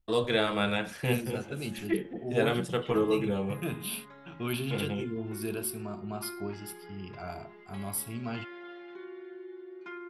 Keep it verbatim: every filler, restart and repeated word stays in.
Holograma, né? Exatamente. Hoje Geralmente a era gente por já tem. holograma. Hoje a gente já tem, Uhum. vamos dizer assim, uma, umas coisas que a, a nossa imagem